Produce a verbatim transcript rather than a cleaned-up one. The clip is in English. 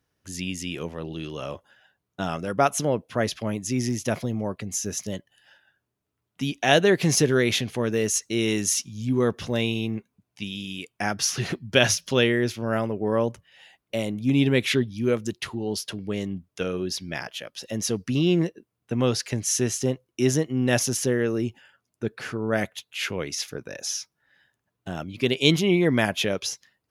Z Z over Lulo. Um, they're about similar price point. Z Z is definitely more consistent. The other consideration for this is you are playing the absolute best players from around the world, and you need to make sure you have the tools to win those matchups. And so being the most consistent isn't necessarily the correct choice for this. Um, you can engineer your matchups